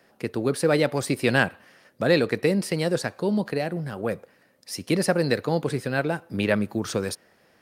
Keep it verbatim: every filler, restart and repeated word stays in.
que tu web se vaya a posicionar, ¿vale? Lo que te he enseñado es a cómo crear una web. Si quieres aprender cómo posicionarla, mira mi curso de